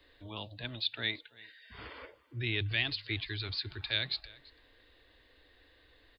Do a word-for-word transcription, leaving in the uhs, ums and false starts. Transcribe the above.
We'll demonstrate the advanced features of SuperText.